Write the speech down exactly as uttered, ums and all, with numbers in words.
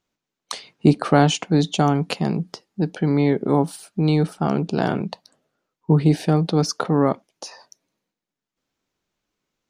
He crashed with John Kent, the Premier of Newfoundland, who he felt was corrupt.